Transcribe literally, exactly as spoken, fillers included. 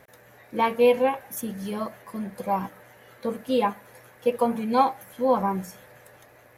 La guerra siguió contra Turquía, que continuó su avance.